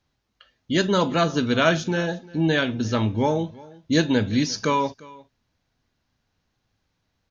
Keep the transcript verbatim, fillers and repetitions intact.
Jedne obrazy wyraźne, inne jakby za mgłą, jedne blisko.